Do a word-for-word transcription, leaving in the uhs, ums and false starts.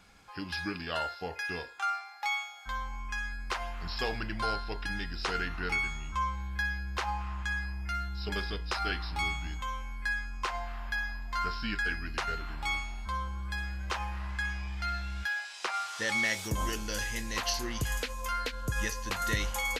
it was really all fucked up. And so many motherfucking niggas say they better than me. So let's up the stakes a little bit. Let's see if they really better than me. That mad gorilla in that tree yesterday.